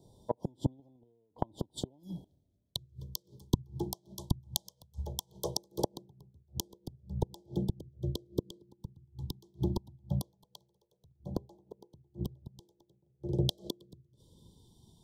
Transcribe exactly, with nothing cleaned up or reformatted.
funktionierende Konstruktion.